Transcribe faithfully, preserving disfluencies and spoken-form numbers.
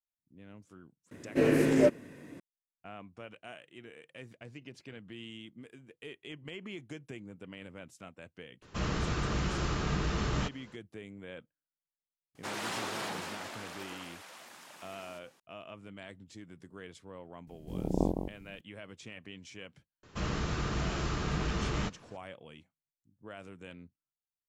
you know, for, for decades. Um, but uh, you know, I, I think it's going to be. It, it may be a good thing that the main event's not that big. Maybe a good thing that you know this event is not going to be uh, uh, of the magnitude that the Greatest Royal Rumble was, and that you have a championship uh, change quietly rather than